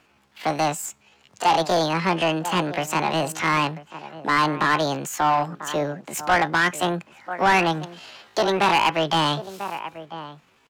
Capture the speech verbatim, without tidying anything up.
For this, dedicating one hundred ten percent of his time, mind, body, and soul to the sport of boxing, learning, getting better every day.